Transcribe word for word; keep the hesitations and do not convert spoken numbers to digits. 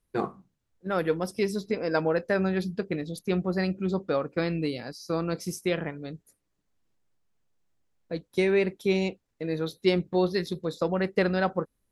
No. No, yo más que esos tiempos, el amor eterno, yo siento que en esos tiempos era incluso peor que hoy en día. Eso no existía realmente. Hay que ver que en esos tiempos el supuesto amor eterno era porque